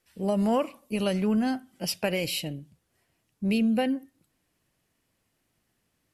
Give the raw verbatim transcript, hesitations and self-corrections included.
L'amor i la lluna es pareixen, minven